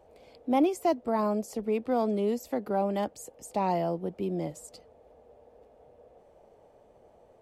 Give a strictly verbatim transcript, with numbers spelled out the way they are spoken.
Many said Brown's cerebral news for grown-ups style would be missed.